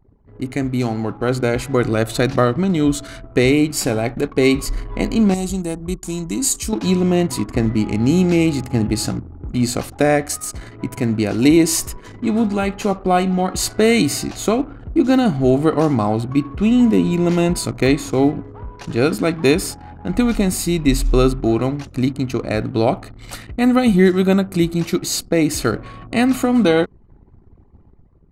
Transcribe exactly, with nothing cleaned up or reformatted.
You can be on WordPress dashboard, left sidebar of menus, page, select the page, and imagine that between these two elements, it can be an image, it can be some piece of text, it can be a list. You would like to apply more space, so you're gonna hover or mouse between the elements, okay, so just like this, until we can see this plus button, click into add block, and right here we're gonna click into spacer, and from there